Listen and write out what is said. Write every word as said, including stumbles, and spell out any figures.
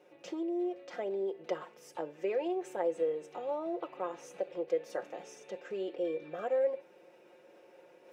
teeny tiny dots of varying sizes all across the painted surface to create a modern